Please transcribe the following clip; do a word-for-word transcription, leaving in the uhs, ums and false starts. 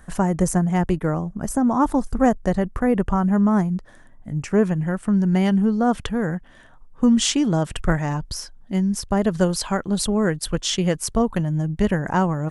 terrified this unhappy girl by some awful threat that had preyed upon her mind, and driven her from the man who loved her, whom she loved perhaps, in spite of those heartless words which she had spoken in the bitter hour of